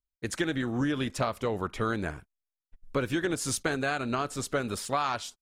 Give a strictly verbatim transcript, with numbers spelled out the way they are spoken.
It's going to be really tough to overturn that. But if you're going to suspend that and not suspend the slash,